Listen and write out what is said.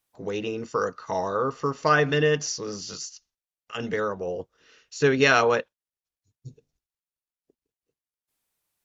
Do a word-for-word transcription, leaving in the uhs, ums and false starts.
waiting for a car for five minutes was just unbearable. So yeah, what